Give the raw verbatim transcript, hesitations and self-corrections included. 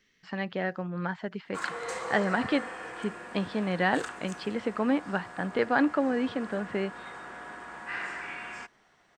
persona queda como más satisfecha. Además que si- en general en Chile se come bastante pan, como dije, entonces